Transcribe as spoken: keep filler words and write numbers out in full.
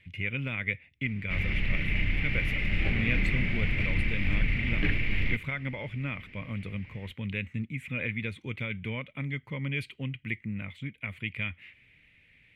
humanitäre Lage im Gazastreifen verbessert. Mehr zum Urteil aus Den Haag. Wir fragen aber auch nach bei unserem Korrespondenten in Israel, wie das Urteil dort angekommen ist, und blicken nach Südafrika.